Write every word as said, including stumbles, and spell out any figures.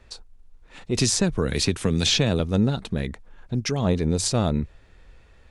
It is separated from the shell of the nutmeg and dried in the sun.